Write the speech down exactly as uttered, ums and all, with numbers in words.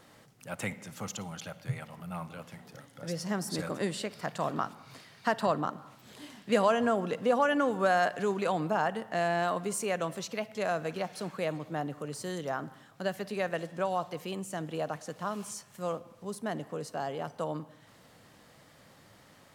Jag tänkte första gången släppte jag igenom, men andra tänkte jag bäst. Det är så hemskt mycket om ursäkt, herr talman. Herr talman. Vi har en, vi har en orolig omvärld och vi ser de förskräckliga övergrepp som sker mot människor i Syrien. Och därför tycker jag det är väldigt bra att det finns en bred acceptans för, hos människor i Sverige att de